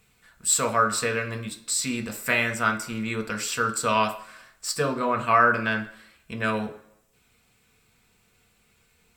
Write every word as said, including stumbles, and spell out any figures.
It was so hard to stay there. And then you see the fans on T V with their shirts off, still going hard. And then, you know,